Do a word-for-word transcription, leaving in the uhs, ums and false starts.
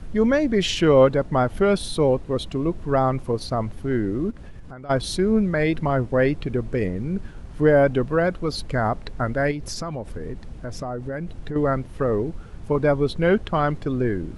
You may be sure that my first thought was to look round for some food, and I soon made my way to the bin, where the bread was kept, and ate some of it as I went to and fro, for there was no time to lose.